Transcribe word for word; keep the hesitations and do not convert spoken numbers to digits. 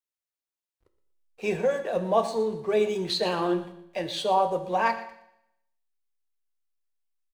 He heard a muffled grating sound and saw the black